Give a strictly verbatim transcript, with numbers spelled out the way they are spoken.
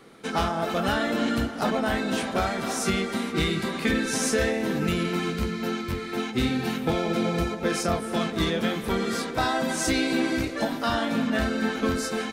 Aber nein, aber nein, sprach sie, ich küsse nie. Ich hob es auf von ihrem Fuß, bat sie um einen Kuss.